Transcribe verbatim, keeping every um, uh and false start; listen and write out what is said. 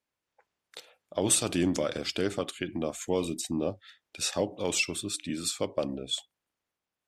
Außerdem war er stellvertretender Vorsitzender des Hauptausschusses dieses Verbandes.